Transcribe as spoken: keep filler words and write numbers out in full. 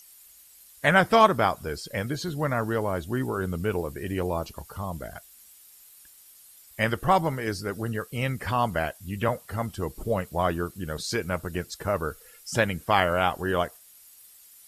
And I thought about this, and this is when I realized we were in the middle of ideological combat. And the problem is that when you're in combat, you don't come to a point while you're, you know, sitting up against cover, sending fire out, where you're like,